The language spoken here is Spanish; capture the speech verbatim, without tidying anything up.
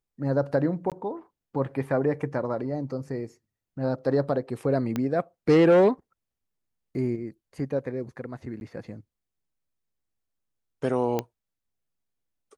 Me adaptaría un poco porque sabría que tardaría, entonces me adaptaría para que fuera mi vida, pero eh, sí trataría de buscar más civilización. Pero